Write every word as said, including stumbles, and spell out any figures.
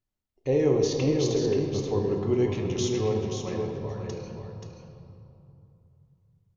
Ao escapes to Earth before Barguda can destroy the planet Marta.